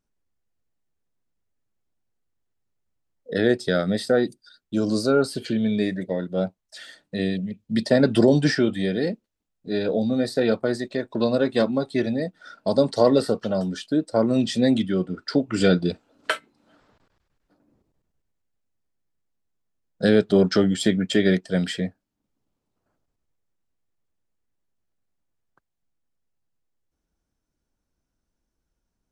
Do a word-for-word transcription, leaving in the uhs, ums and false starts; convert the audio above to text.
Evet ya mesela Yıldızlar Arası filmindeydi galiba. Ee, bir, bir tane drone düşüyordu yere. Ee, onu mesela yapay zeka kullanarak yapmak yerine adam tarla satın almıştı. Tarlanın içinden gidiyordu. Çok güzeldi. Evet doğru, çok yüksek bütçe gerektiren bir şey.